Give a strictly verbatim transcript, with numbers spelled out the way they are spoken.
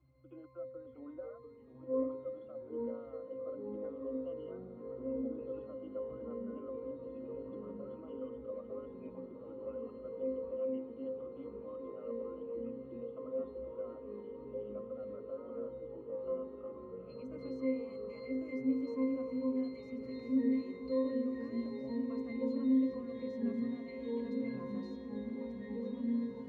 Tiene el plazo de seguridad, en el momento que se aplica es para medicina alimentaria, en el momento que se aplica pueden acceder los clientes sin ningún tipo de problema y los trabajadores sin ningún tipo de problema. No tienen que esperar ni cierto tiempo ni nada por el estilo. Y de esta manera se queda eh, la zona tratada desinfectada totalmente. En esta fase de alerta es necesario hacer una desinfección de todo el local o bastaría solamente con lo que es la zona de, de las terrazas.